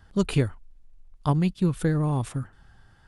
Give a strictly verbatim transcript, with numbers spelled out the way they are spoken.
Look here, I'll make you a fair offer.